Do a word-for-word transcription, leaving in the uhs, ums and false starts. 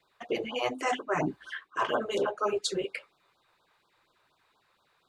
erbyn hen dderwen ar ymyl y goedwig.